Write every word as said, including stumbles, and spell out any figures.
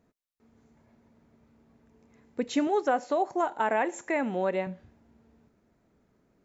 почему засохло аральское море